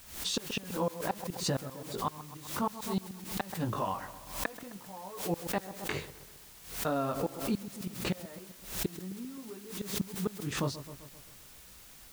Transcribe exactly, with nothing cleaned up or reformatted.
section or episodes on discussing Eckankar. Eckankar or Ek uh, or E T K is a new religious movement which was